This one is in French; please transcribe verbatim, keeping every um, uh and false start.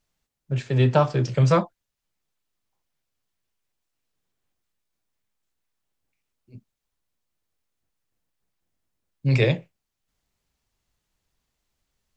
Tu fais des tartes, des trucs comme ça? Ok.